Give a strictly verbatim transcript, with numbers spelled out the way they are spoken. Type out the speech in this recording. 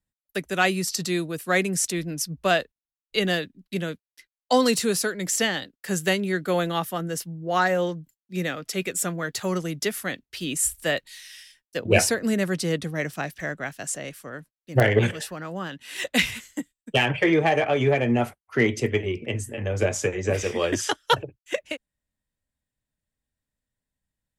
like that I used to do with writing students, but in a, you know, only to a certain extent, because then you're going off on this wild, you know, take it somewhere totally different piece that that we yeah. certainly never did to write a five paragraph essay for, you know, right. English one oh one. Yeah, I'm sure you had uh, you had enough creativity in, in those essays as it was.